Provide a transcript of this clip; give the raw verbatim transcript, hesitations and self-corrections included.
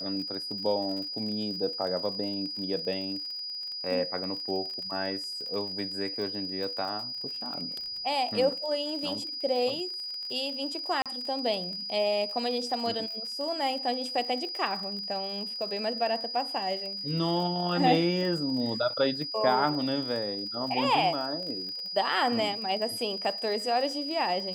Era um preço bom, comida, pagava bem, comia bem, é, pagando pouco, mas eu ouvi dizer que hoje em dia tá puxado. É, hum. eu fui em vinte e três e vinte e quatro também. É, como a gente tá morando no sul, né? Então a gente foi até de carro. Então ficou bem mais barata a passagem. Não, é mesmo? Dá pra ir de carro, né, velho? Não, bom é, demais. Dá, né? Mas assim, quatorze horas de viagem.